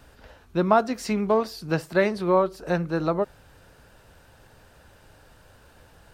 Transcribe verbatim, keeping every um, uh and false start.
The magic symbols, the strange words, and the laboratory